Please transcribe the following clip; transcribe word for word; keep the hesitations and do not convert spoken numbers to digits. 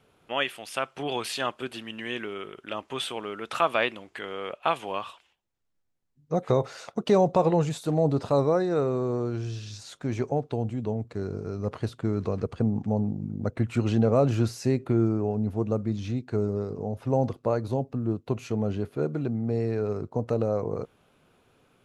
Ils font ça pour aussi un peu diminuer le, l'impôt sur le, le travail, donc euh, à voir. D'accord. Ok, en parlant justement de travail, euh, j- ce que j'ai entendu, donc, euh, d'après ce que, dans- d'après mon- ma culture générale, je sais que au niveau de la Belgique, euh, en Flandre, par exemple, le taux de chômage est faible, mais euh, quant à la,